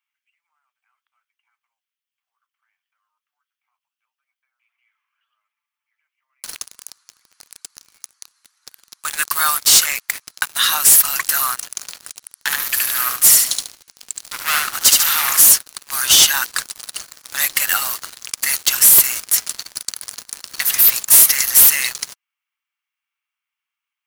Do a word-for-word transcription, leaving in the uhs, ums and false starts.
A few miles outside the capital, Port-au-Prince, there are reports of toppled buildings there. You're, uh, you're just joining us. When the ground shook and the house fell down, afternoons, we went into the house or a shack. When I get out, they just sit. Everything stayed the same.